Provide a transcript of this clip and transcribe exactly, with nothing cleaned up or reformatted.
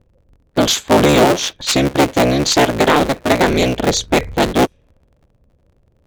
Els folíols sempre tenen cert grau de plegament respecte llur